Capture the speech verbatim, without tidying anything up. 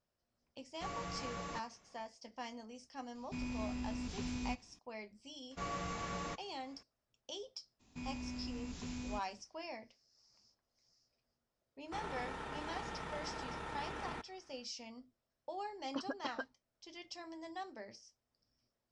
Example two asks us to find the least common multiple of six x squared z and eight x cubed y squared. Remember, we must first use prime factorization or mental math to determine the numbers.